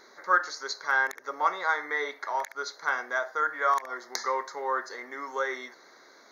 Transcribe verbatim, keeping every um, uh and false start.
purchase this pen. The money I make off this pen, that thirty dollars, will go towards a new lathe